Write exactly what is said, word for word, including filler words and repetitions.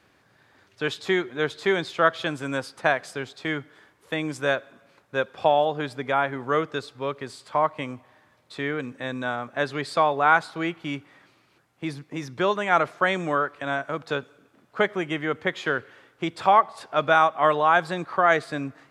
There's two, there's two instructions in this text. There's two things that, that Paul, who's the guy who wrote this book, is talking to. And, and uh, as we saw last week, he he's, he's building out a framework, and I hope to quickly give you a picture. He talked about our lives in Christ, and